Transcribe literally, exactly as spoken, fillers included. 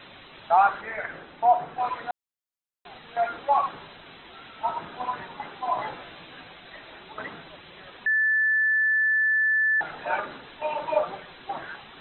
Down here. Stop fucking up. Stop. I'm going to car.